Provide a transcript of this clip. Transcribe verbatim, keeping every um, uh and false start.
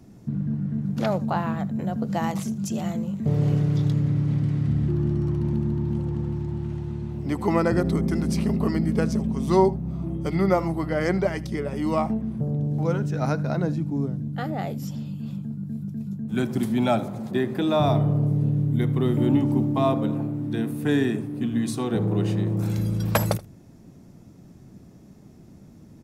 nan kwa na buga zuciya ne. Ni kuma na ga tun da cikin kwamiti ta ce ku zo in nuna muku ga yanda ake rayuwa. Wani ce a haka ana ji ko ana ji. Le tribunal déclare le prévenu coupable des faits qui lui sont reprochés.